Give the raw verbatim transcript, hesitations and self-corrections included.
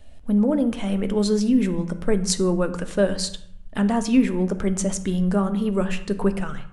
When morning came, it was as usual the prince who awoke the first, and as usual the princess being gone, he rushed to Quickeye.